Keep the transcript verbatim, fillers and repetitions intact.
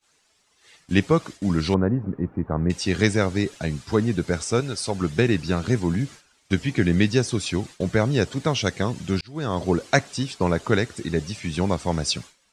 L'époque où le journalisme était un métier réservé à une poignée de personnes semble bel et bien révolue depuis que les médias sociaux ont permis à tout un chacun de jouer un rôle actif dans la collecte et la diffusion d'informations.